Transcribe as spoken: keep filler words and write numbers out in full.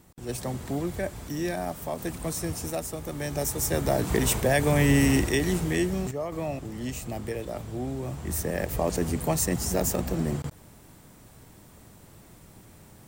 gestão pública e a falta de conscientização também da sociedade. Eles pegam e eles mesmos jogam o lixo na beira da rua. Isso é falta de conscientização também.